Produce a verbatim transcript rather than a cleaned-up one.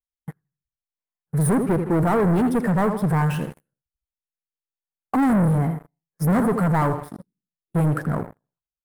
W zupie pływały miękkie kawałki warzyw. O nie, znowu kawałki, jęknął.